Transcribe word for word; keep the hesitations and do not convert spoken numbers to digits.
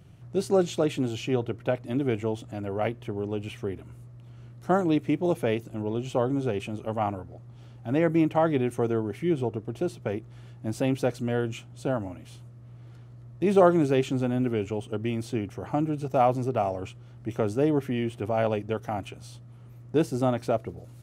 This legislation is a shield to protect individuals and their right to religious freedom. Currently, people of faith and religious organizations are vulnerable, and they are being targeted for their refusal to participate in same-sex marriage ceremonies. These organizations and individuals are being sued for hundreds of thousands of dollars because they refuse to violate their conscience. This is unacceptable.